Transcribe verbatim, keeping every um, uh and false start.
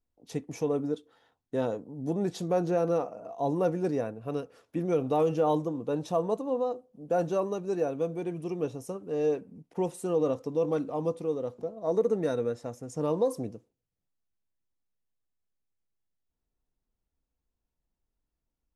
çekmiş olabilir. Ya bunun için bence yani alınabilir yani. Hani bilmiyorum, daha önce aldım mı? Ben hiç almadım ama bence alınabilir yani. Ben böyle bir durum yaşasam e, profesyonel olarak da normal amatör olarak da alırdım yani ben şahsen. Sen almaz mıydın?